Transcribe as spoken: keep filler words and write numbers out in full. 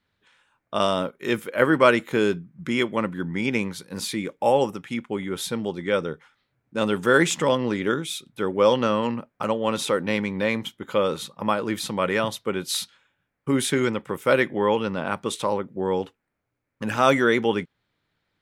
Uh, if everybody could be at one of your meetings and see all of the people you assemble together. Now, they're very strong leaders. They're well known. I don't want to start naming names because I might leave somebody else, but it's who's who in the prophetic world, in the apostolic world, and how you're able to